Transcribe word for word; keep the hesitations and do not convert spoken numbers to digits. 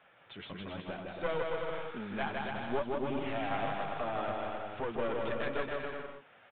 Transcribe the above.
or something like that. So that's what we have uh, for the to end up